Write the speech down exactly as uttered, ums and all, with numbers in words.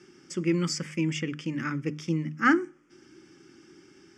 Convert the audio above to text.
סוגים נוספים של קנאה, וקנאה